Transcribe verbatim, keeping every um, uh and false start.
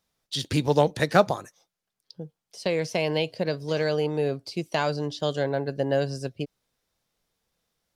Just people don't pick up on it. So you're saying they could have literally moved two thousand children under the noses of people?